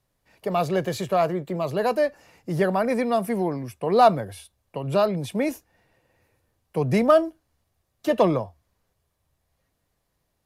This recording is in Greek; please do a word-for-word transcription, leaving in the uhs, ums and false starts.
Και μας λέτε εσείς τώρα τι μας λέγατε. Οι Γερμανοί δίνουν αμφίβολους το Λάμερς, τον Τζάλιν Σμιθ, τον Ντίμαν και τον Λο.